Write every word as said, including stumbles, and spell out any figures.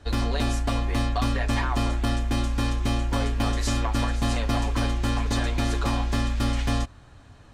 a glimpse of it, of that power. Well, you know, this is my first attempt. I'm gonna, I'm gonna turn the music on.